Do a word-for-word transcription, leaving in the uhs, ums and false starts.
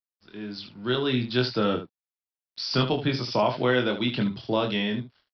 is really just a simple piece of software that we can plug in